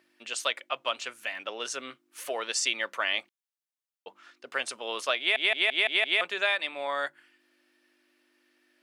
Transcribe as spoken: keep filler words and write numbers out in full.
and just like a bunch of vandalism for the senior prank. The principal was like, yeah, yeah, yeah, yeah, yeah, yeah, don't do that anymore.